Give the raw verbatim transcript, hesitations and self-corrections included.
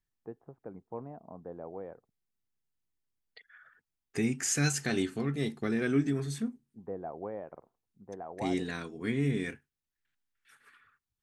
Texas, California o Delaware. Texas, California. ¿Y cuál era el último socio? Delaware. Delaware. Delaware.